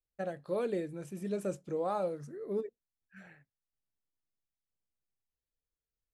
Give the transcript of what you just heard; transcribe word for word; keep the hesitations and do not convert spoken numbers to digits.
Caracoles, no sé si los has probado. Uy,